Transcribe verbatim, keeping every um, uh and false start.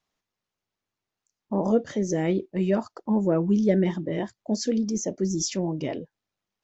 En représailles, York envoie William Herbert consolider sa position en Galles.